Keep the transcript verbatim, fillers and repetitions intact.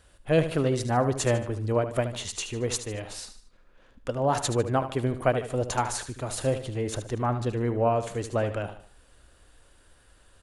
Hercules now returned with new adventures to Eurystheus, but the latter would not give him credit for the task because Hercules had demanded a reward for his labour.